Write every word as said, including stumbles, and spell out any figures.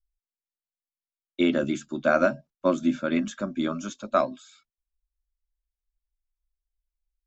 Era disputada pels diferents campions estatals.